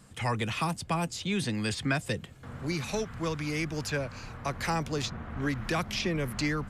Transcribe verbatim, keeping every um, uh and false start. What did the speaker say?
target hotspots using this method. We hope we'll be able to accomplish reduction of deer